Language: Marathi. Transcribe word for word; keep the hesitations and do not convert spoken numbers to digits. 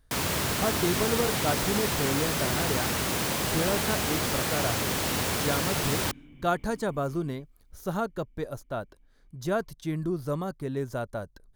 हा टेबलवर काठीने खेळल्या जाणाऱ्या खेळाचा एक प्रकार आहे, ज्यामध्ये काठाच्या बाजूने सहा कप्पे असतात, ज्यात चेंडू जमा केले जातात.